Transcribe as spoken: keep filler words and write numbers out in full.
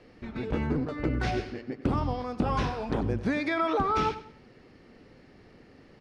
Come on and talk. I've been thinking a lot.